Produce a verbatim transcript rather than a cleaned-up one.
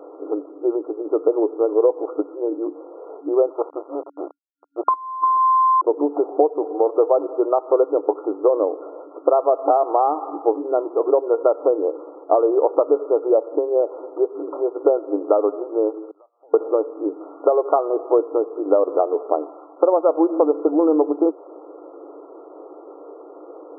Nie wiem, czy dziś do tego ósmego roku w Szczecinie i, i Łęczowsku w sposób mordowali siedemnastoletnią pokrzywdzoną. Sprawa ta ma i powinna mieć ogromne znaczenie, ale jej ostateczne wyjaśnienie jest czymś niezbędnym dla rodziny, społeczności, dla lokalnej społeczności i dla organów państwa. Sprawa zabójstwa ze szczególnym okrucieństwem